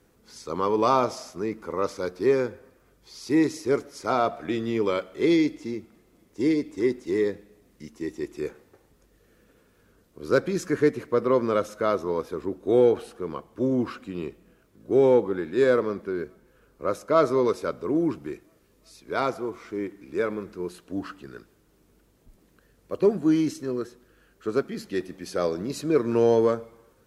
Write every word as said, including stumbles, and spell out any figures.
В самовластной красоте все сердца пленила эти, те-те-те и те-те-те. В записках этих подробно рассказывалось о Жуковском, о Пушкине, Гоголе, Лермонтове. Рассказывалось о дружбе, связывавшей Лермонтова с Пушкиным. Потом выяснилось, что записки эти писала не Смирнова,